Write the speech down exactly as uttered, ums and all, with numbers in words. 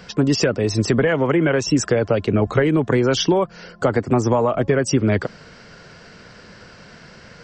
На десятое сентября во время российской атаки на Украину произошло, как это назвала оперативная